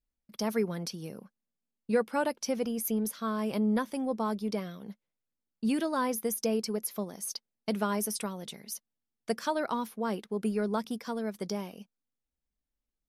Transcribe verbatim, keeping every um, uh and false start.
everyone to you. Your productivity seems high and nothing will bog you down. Utilize this day to its fullest, advise astrologers. The color off-white will be your lucky color of the day.